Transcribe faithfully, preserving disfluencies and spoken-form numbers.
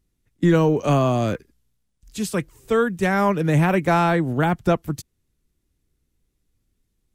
you know, uh, just like third down, and they had a guy wrapped up for. T-